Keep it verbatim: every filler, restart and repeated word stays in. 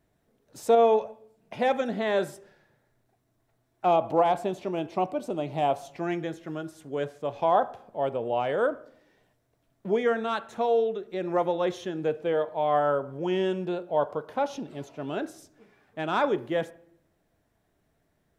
So heaven has a brass instrument and trumpets, and they have stringed instruments with the harp or the lyre. We are not told in Revelation that there are wind or percussion instruments, and I would guess